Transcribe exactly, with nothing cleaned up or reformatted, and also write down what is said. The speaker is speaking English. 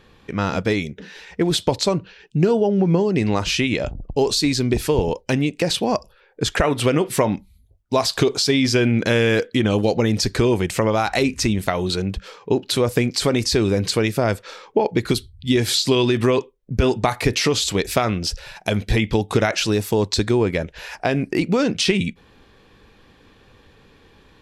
it might have been. It was spot on. No one were moaning last year or season before, and you guess what? As crowds went up from last cut season, uh, you know, what went into COVID, from about eighteen thousand up to, I think, twenty-two, then twenty-five. What? Because you've slowly brought, built back a trust with fans and people could actually afford to go again. And it weren't cheap.